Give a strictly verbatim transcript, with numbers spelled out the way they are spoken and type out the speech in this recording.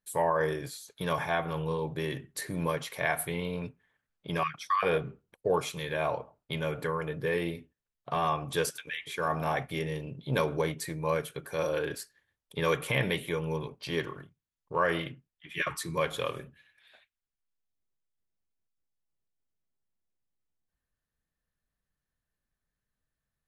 far as, you know, having a little bit too much caffeine. You know, I try to portion it out, you know, during the day, um, just to make sure I'm not getting, you know, way too much because, you know, it can make you a little jittery, right? If you have too much of it.